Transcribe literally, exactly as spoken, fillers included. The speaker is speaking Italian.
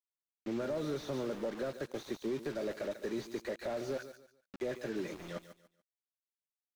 Numerose sono le borgate costituite dalle caratteristiche case pietre in legno.